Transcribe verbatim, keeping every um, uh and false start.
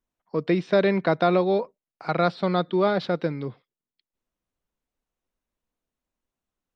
Oteizaren katalogo arrazonatua esaten du.